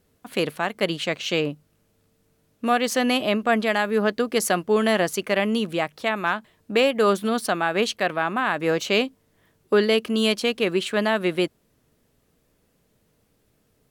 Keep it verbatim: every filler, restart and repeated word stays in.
ફેરફાર કરી શકશે. મોરિસને એમ પણ જણાવ્યું હતું કે સંપૂર્ણ રસીકરણની વ્યાખ્યામાં બે ડોઝનો સમાવેશ કરવામાં આવ્યો છે. ઉલ્લેખનીય છે કે વિશ્વના વિવિધ